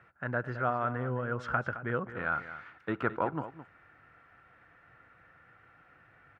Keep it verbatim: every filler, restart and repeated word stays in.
En dat is wel een heel, heel schattig beeld. Ja. Ik heb ook nog